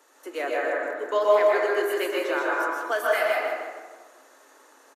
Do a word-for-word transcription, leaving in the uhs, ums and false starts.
together, who both have really good stable jobs, plus that.